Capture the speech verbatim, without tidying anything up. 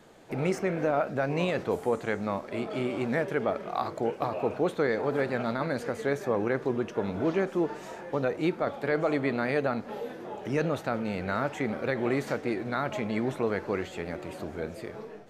Mislim da, da nije to potrebno i, i, i ne treba. Ako, ako postoje određena namjenska sredstva u republičkom budžetu, onda ipak trebali bi na jedan jednostavniji način regulisati način i uslove korištenja tih subvencija.